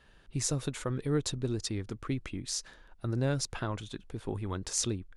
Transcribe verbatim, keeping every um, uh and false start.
He suffered from irritability of the prepuce, and the nurse powdered it before he went to sleep.